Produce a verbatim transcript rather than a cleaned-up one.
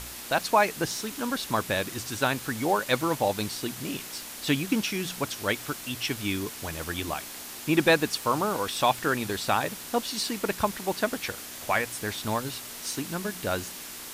That's why the Sleep Number smart bed is designed for your ever-evolving sleep needs, so you can choose what's right for each of you whenever you like. Need a bed that's firmer or softer on either side? Helps you sleep at a comfortable temperature, quiets their snores? Sleep Number does